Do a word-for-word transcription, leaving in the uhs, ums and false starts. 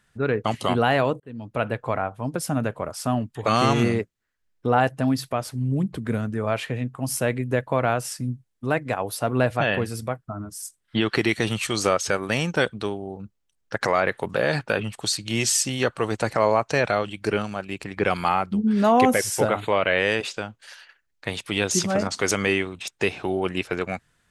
Adorei. Então E pronto. lá é ótimo para decorar. Vamos pensar na decoração, Vamos. porque lá tem um espaço muito grande. Eu acho que a gente consegue decorar assim legal, sabe? Levar É. coisas bacanas. E eu queria que a gente usasse, além da, do, daquela área coberta, a gente conseguisse aproveitar aquela lateral de grama ali, aquele gramado, que pega um pouco a Nossa, floresta, que a gente podia, que assim, fazer vai. umas coisas meio de terror ali, fazer alguma.